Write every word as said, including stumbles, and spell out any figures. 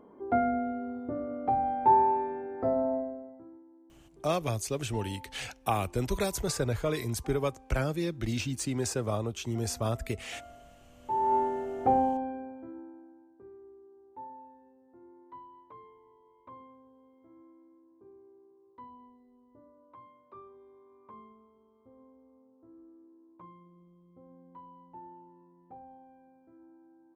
A Václav Žmolík. A tentokrát jsme se nechali inspirovat právě blížícími se vánočními svátky.